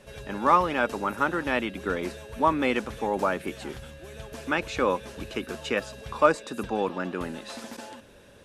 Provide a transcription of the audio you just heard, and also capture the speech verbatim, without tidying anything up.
and rolling over one hundred eighty degrees one metre before a wave hits you. Make sure you keep your chest close to the board when doing this.